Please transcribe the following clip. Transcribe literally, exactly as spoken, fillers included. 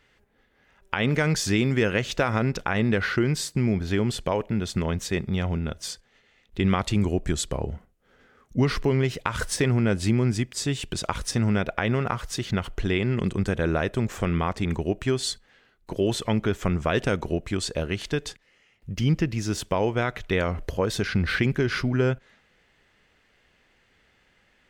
Eingangs sehen wir rechter Hand einen der schönsten Museumsbauten des neunzehnten Jahrhunderts, den Martin-Gropius-Bau. Ursprünglich achtzehnhundertsiebenundsiebzig bis achtzehnhunderteinundachtzig nach Plänen und unter der Leitung von Martin Gropius, Großonkel von Walter Gropius, errichtet, diente dieses Bauwerk der preußischen Schinkelschule